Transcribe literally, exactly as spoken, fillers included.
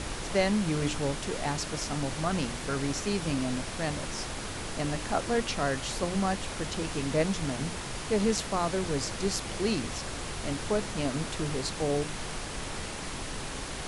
It's then usual to ask a sum of money for receiving an apprentice, and the cutler charged so much for taking Benjamin that his father was displeased and put him to his old